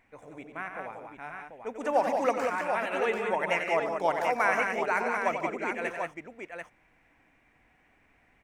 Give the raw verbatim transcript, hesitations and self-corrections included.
โควิดมากกว่าแล้วกูจะบอกให้กูรำคาญมากเลยมึงบอกกันแน่ก่อนก่อนเข้ามาให้กูล้างมือก่อนปิดลูกบิดอะไรก่อนปิดลูกบิดอะไร